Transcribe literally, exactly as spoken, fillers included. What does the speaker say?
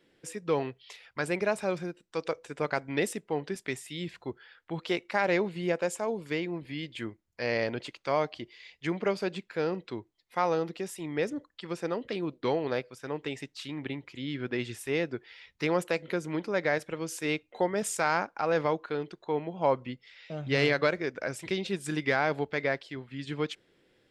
esse dom. Mas é engraçado você ter to- ter tocado nesse ponto específico, porque, cara, eu vi, até salvei um vídeo é, no TikTok de um professor de canto falando que, assim, mesmo que você não tenha o dom, né, que você não tem esse timbre incrível desde cedo, tem umas técnicas muito legais pra você começar a levar o canto como hobby. E aí, Aham. agora, que- assim que a gente desligar, eu vou pegar aqui o vídeo e vou te